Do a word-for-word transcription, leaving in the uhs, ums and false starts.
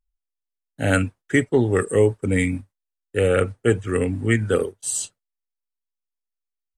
and people were opening their bedroom windows.